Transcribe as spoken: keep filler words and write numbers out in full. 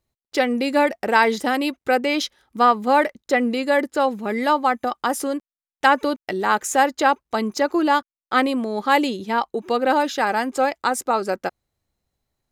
चंडीगढ राजधानी प्रदेश वा व्हड चंडीगढचो व्हडलो वांटो आसून तातूंत लागसारच्या पंचकुला आनी मोहाली ह्या उपग्रह शारांचोय आस्पाव जाता.